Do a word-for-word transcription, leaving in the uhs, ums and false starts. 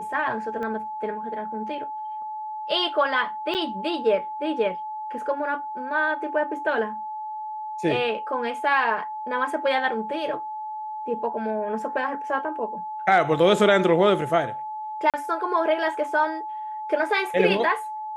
nosotros nada más tenemos que tirar con un tiro. Y con la Digger, Digger, que es como una, una tipo de pistola, sí. eh, con esa nada más se podía dar un tiro, tipo como no se puede hacer pesado tampoco. Claro, por todo eso era dentro del juego de Free Fire. Claro, son como reglas que son que no están escritas,